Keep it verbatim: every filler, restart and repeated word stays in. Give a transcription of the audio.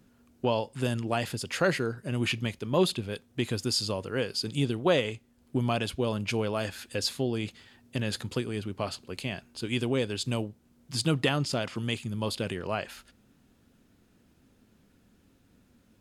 well, then life is a treasure and we should make the most of it because this is all there is. And either way, we might as well enjoy life as fully and as completely as we possibly can. So either way, there's no there's no downside for making the most out of your life.